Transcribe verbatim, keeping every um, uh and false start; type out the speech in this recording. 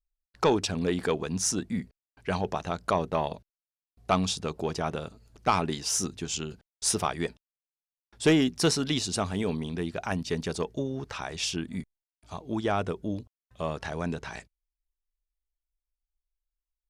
构成了一个文字狱，然后把他告到当时的国家的大理寺，就是司法院。所以这是历史上很有名的一个案件，叫做乌台诗狱啊，乌鸦的乌，呃，台湾的台。